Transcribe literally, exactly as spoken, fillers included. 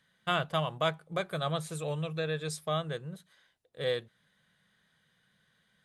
Ha tamam, bak bakın ama siz onur derecesi falan dediniz. Ee,